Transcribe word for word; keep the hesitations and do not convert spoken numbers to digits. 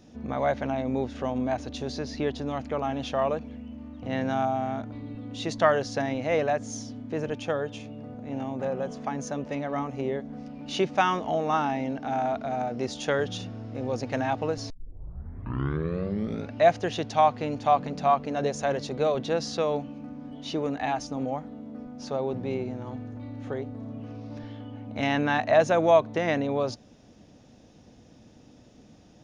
My wife and I moved from Massachusetts here to North Carolina in Charlotte, and uh, she started saying, hey, let's visit a church, you know, that let's find something around here. She found online uh, uh, this church. It was in Kannapolis. After she talking, talking, talking, I decided to go just so she wouldn't ask no more, so I would be, you know, free. And uh, as I walked in, it was